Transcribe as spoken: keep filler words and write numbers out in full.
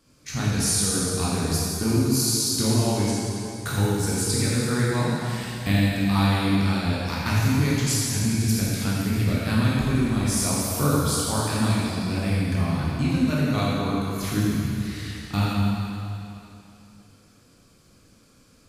trying to serve others, those don't always coexist together very well. And I, uh, I think we have just need to spend time thinking about, am I putting myself first, or am I letting God, even letting God work through me? Um,